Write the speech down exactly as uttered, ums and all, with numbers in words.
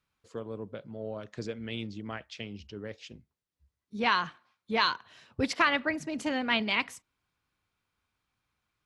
for a little bit more, because it means you might change direction. Yeah. Yeah. Which kind of brings me to the, my next